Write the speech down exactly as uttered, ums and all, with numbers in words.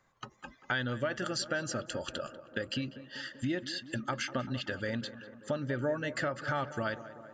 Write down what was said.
Eine weitere Spencer-Tochter, Becky, wird, im Abspann nicht erwähnt, von Veronica Cartwright